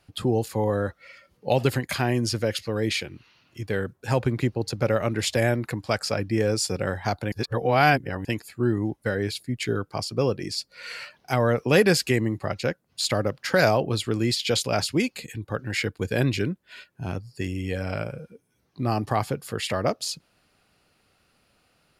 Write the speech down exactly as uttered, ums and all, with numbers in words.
tool for all different kinds of exploration, either helping people to better understand complex ideas that are happening or think through various future possibilities. Our latest gaming project, Startup Trail, was released just last week in partnership with Engine, uh, the uh, nonprofit for startups.